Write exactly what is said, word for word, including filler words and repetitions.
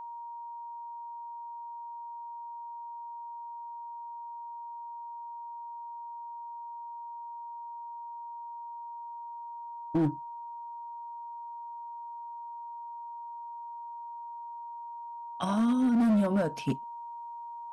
嗯哦，那你有没有提？